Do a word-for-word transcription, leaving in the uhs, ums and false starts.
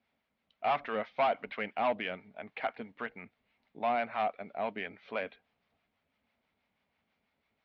After a fight between Albion and Captain Britain, Lionheart and Albion fled.